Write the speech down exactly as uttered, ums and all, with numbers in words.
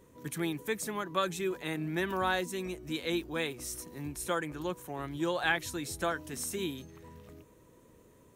Between fixing what bugs you and memorizing the eight wastes and starting to look for them, you'll actually start to see